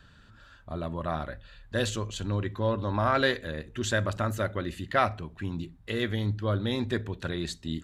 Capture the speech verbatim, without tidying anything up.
a lavorare. Adesso, se non ricordo male, eh, tu sei abbastanza qualificato, quindi eventualmente potresti